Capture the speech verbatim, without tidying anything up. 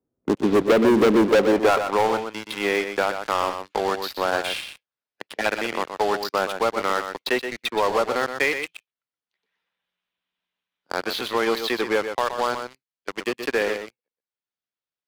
which is at www.rolandbga.com forward slash academy or forward slash webinar. It will take you to our webinar page. Uh, this is where you'll see that we have part one that we did today.